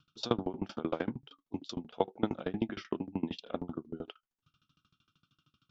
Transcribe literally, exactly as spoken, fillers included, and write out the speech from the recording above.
Schlösser wurden verleimt und zum Trocknen einige Stunden nicht angerührt.